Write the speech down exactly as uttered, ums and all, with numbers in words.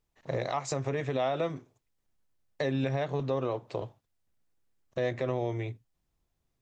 آه، احسن فريق في العالم اللي هياخد دوري الابطال، ايا كان هو مين.